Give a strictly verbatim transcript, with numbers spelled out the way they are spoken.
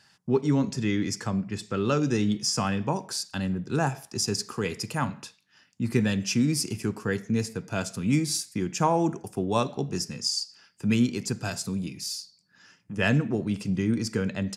What you want to do is come just below the sign in box, and in the left it says create account. You can then choose if you're creating this for personal use, for your child, or for work or business. For me, it's a personal use. Then what we can do is go and enter